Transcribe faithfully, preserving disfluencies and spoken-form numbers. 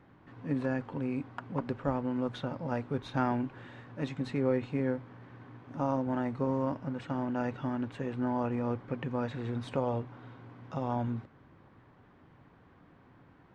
exactly what the problem looks like with sound. As you can see right here, uh, when I go on the sound icon, it says no audio output devices installed. Um,